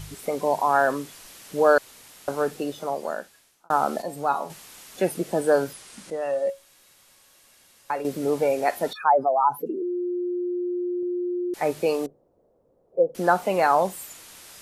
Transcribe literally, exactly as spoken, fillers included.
single arm work, of rotational work um, as well, just because of the body's moving at such high velocity. I think, if nothing else,